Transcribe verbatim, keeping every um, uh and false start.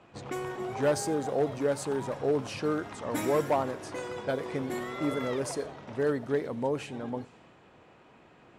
Dresses, old dressers, or old shirts, or war bonnets, that it can even elicit very great emotion among